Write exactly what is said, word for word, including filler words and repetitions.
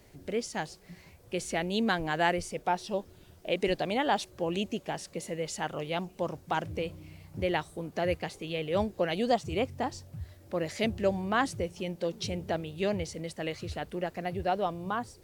Empresas que se animan a dar ese paso, eh, pero también a las políticas que se desarrollan por parte de la Junta de Castilla y León, con ayudas directas, por ejemplo, más de ciento ochenta millones en esta legislatura que han ayudado a más